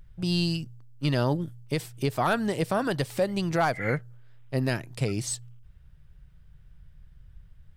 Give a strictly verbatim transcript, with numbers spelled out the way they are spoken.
be, you know, if if I'm the, if I'm a defending driver in that case,